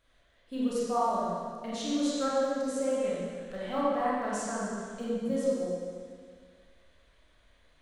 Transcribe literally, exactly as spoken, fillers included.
He was fallen, and she was struggling to save him, but held back by some invisible